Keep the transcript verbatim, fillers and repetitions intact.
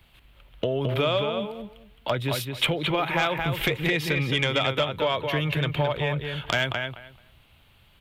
Although I just, I just talked about health and fitness and, you know, that I don't go out drinking and partying, I am